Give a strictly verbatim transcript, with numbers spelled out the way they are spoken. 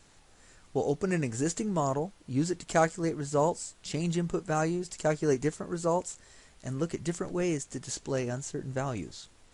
We'll open an existing model, use it to calculate results, change input values to calculate different results, and look at different ways to display uncertain values.